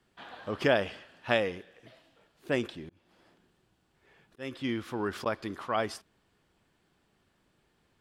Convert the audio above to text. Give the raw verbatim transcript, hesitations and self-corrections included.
Okay, hey, thank you. Thank you for reflecting Christ